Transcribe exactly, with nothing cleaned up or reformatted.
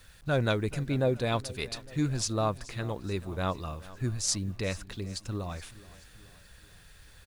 No, no, there can be no doubt of it. Who has loved cannot live without love. Who has seen death clings to life.